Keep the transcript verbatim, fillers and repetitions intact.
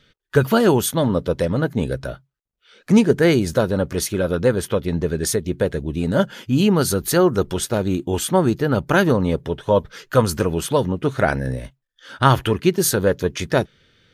Каква е основната тема на книгата? Книгата е издадена през хиляда деветстотин деветдесет и пета година и има за цел да постави основите на правилния подход към здравословното хранене. Авторките съветват читателите